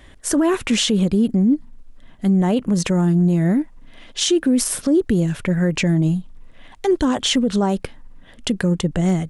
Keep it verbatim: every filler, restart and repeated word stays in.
So after she had eaten, and night was drawing near, she grew sleepy after her journey, and thought she would like to go to bed.